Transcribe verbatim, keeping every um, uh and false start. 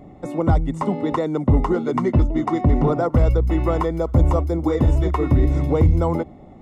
That's when I get stupid and them gorilla niggas be with me. But I'd rather be running up in something wet and slippery, waiting on the